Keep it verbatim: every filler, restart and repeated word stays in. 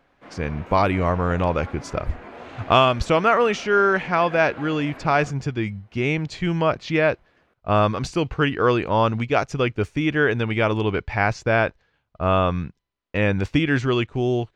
and body armor and all that good stuff. Um, so I'm not really sure how that really ties into the game too much yet. Um, I'm still pretty early on. We got to like the theater and then we got a little bit past that. Um, and the theater's really cool